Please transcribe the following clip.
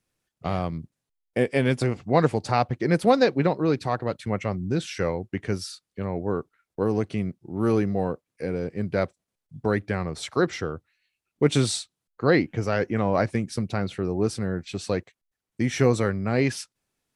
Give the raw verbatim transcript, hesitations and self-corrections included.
Um, and, and it's a wonderful topic, and it's one that we don't really talk about too much on this show because, you know, we're, we're looking really more at an in-depth breakdown of scripture, which is great. Cause I, you know, I think sometimes for the listener, it's just like, these shows are nice